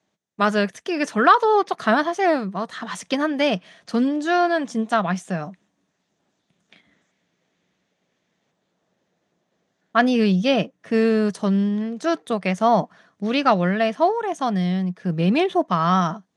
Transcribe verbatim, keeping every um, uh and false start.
맞아요. 특히 이게 전라도 쪽 가면 사실 뭐 다 맛있긴 한데 전주는 진짜 맛있어요. 아니 이게 그 전주 쪽에서 우리가 원래 서울에서는 그 메밀소바